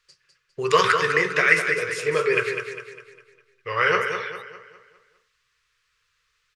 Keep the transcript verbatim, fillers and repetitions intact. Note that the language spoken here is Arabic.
وضغط ان انت عايز تبقى تسليمه بيرفكت معايا.